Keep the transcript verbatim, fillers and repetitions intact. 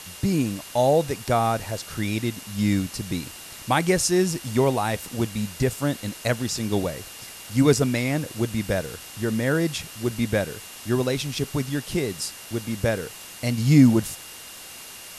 being all that God has created you to be. My guess is your life would be different in every single way. You as a man would be better. Your marriage would be better. Your relationship with your kids would be better. And you would